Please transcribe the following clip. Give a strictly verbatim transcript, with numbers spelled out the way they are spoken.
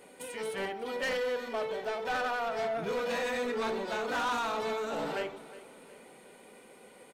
Sucez nous des matou dardard, nous des matou dardard.